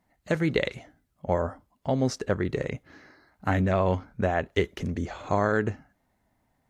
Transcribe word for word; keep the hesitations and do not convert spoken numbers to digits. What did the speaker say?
Every day, or almost every day, I know that it can be hard